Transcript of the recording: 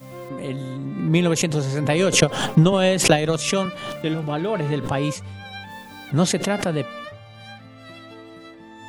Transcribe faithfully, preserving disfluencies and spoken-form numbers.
en mil novecientos sesenta y ocho, no es la erosión de los valores del país. No se trata de